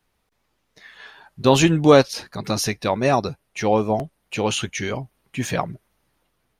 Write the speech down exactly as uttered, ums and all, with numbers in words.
Dans une boîte, quand un secteur merde, tu revends, tu restructures, tu fermes.